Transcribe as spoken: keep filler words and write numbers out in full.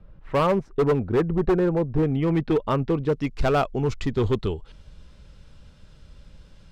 France এবং great ব্রিটেনের মধ্যে নিয়মিত আন্তর্জাতিক খেলা অনুষ্ঠিত হতো।